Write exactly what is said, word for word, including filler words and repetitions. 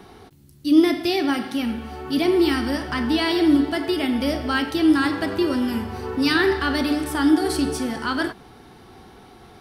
ഇന്നത്തെ വാക്യം ഇരമ്യാവ് അധ്യായം മുപ്പത്തിരണ്ട് വാക്യം നാൽപ്പത്തി ഒന്ന്. ഞാൻ അവരിൽ സന്തോഷിച്ച് അവർ